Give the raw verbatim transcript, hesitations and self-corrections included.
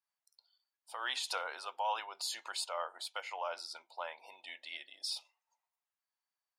Farishta is a Bollywood superstar who specializes in playing Hindu deities.